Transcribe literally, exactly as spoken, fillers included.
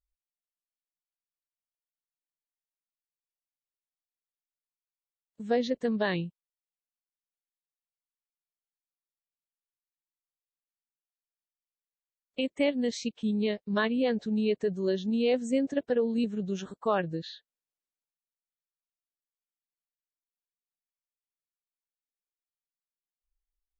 Veja também: Eterna Chiquinha, Maria Antonieta de las Nieves entra para o livro dos recordes.